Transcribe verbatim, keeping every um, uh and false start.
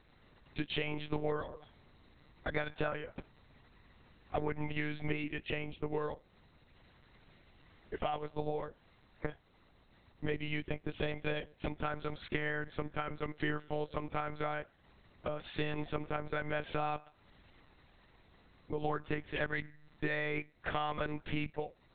to change the world. I gotta tell you, I wouldn't use me to change the world if I was the Lord. Maybe you think the same thing. Sometimes I'm scared, sometimes I'm fearful, sometimes I uh, sin, sometimes I mess up. The Lord takes everyday, common people